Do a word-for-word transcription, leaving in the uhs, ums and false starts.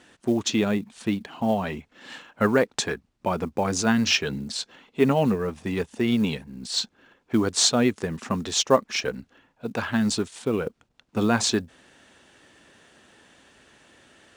forty-eight feet high, erected by the Byzantines in honour of the Athenians, who had saved them from destruction at the hands of Philip the Lacedaemonian.